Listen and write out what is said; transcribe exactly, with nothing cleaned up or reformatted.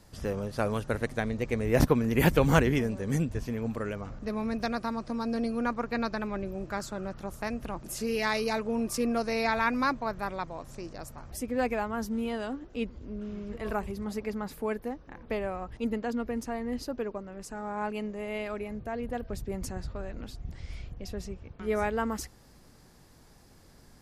Sabemos perfectamente qué medidas convendría tomar, evidentemente, sin ningún problema. De momento no estamos tomando ninguna porque no tenemos ningún caso en nuestro centro. Si hay algún signo de alarma, pues dar la voz y ya está. Sí que es verdad que da más miedo y mm, el racismo sí que es más fuerte, pero intentas no pensar en eso, pero cuando ves a alguien de oriental y tal, pues piensas, joder, no, eso sí, que llevar la mascarilla.